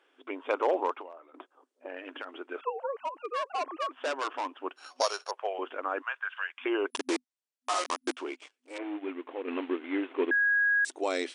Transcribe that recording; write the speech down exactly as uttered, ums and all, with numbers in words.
is being sent over to Ireland uh, in terms of this. Several fronts with what is proposed, and I made this very clear to the Parliament this week. You will recall a number of years ago, the quiet